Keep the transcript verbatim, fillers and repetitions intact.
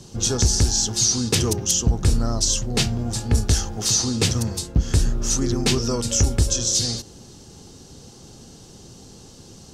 Justice or freedoms, organized swarm movement or freedom. Freedom without truth just ain't